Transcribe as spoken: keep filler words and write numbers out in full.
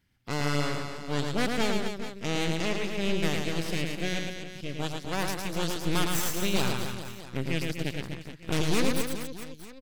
uh, was with him, and everything that Yosef did, he was blessed. He was Matzliach. And here's the kicker.